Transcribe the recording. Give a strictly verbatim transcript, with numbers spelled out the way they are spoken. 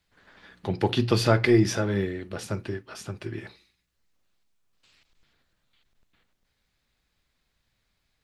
con poquito saque y sabe bastante, bastante bien.